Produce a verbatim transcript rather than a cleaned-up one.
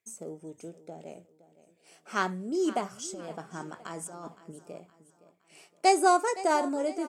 وجود داره، هم میبخشه و هم عذاب میده. قضاوت در مورد